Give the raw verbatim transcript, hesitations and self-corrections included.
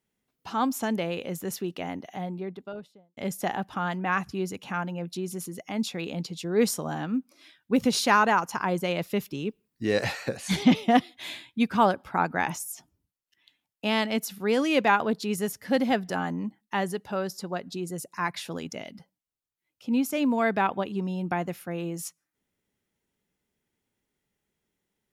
Palm Sunday is this weekend, and your devotion is set upon Matthew's accounting of Jesus's entry into Jerusalem with a shout out to Isaiah fifty. Yes. You call it Progress. And it's really about what Jesus could have done as opposed to what Jesus actually did. Can you say more about what you mean by the phrase